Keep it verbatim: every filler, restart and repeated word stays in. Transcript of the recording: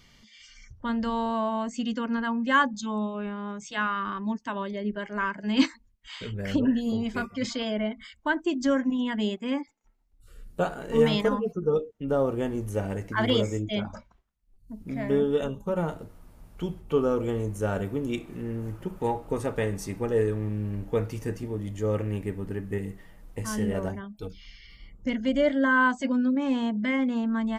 Quando si ritorna da un viaggio, eh, si ha molta voglia di parlarne, È vero, quindi mi fa confermo. piacere. Quanti giorni avete? Ma O è ancora meno? tutto da, da organizzare, ti dico la Avreste? verità. Ok. Beh, È ancora tutto da organizzare, quindi mm, tu co- cosa pensi? Qual è un quantitativo di giorni che potrebbe essere Allora, adatto? per vederla secondo me bene in maniera